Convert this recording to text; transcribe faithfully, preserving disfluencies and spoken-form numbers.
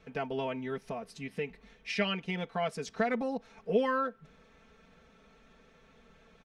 down below on your thoughts. Do you think Sean came across as credible, or